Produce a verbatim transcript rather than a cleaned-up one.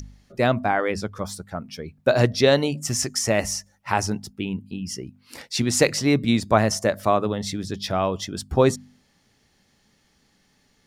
down barriers across the country. But her journey to success hasn't been easy. She was sexually abused by her stepfather when she was a child. She was poisoned